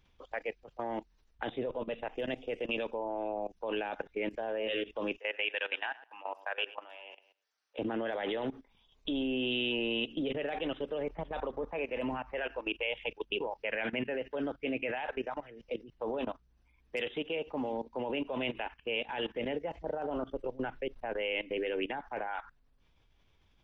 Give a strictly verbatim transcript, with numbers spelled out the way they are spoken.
O sea que estos son han sido conversaciones que he tenido con, con la presidenta del comité de Iberovinar, como sabéis, bueno, es, es Manuela Bayón. Y, y es verdad que nosotros esta es la propuesta que queremos hacer al comité ejecutivo, que realmente después nos tiene que dar, digamos, el, el visto bueno. Pero sí que es como, como bien comentas, que al tener ya cerrado nosotros una fecha de, de Iberovinar para